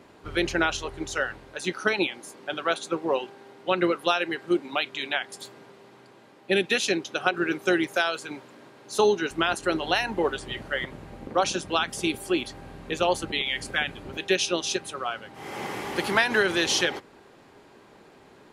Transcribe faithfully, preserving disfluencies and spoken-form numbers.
of international concern, as Ukrainians and the rest of the world wonder what Vladimir Putin might do next. In addition to the one hundred thirty thousand soldiers massed around the land borders of Ukraine, Russia's Black Sea Fleet is also being expanded, with additional ships arriving. The commander of this ship